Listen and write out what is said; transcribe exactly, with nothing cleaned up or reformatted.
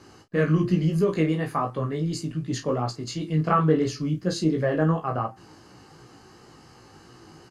Per l'utilizzo che viene fatto negli istituti scolastici, entrambe le suite si rivelano adatte.